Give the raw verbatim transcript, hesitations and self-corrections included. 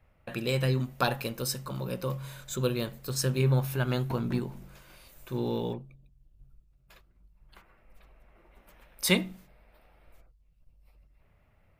pileta y un parque, entonces como que todo súper bien. Entonces vimos flamenco en vivo. ¿Tú? ¿Sí?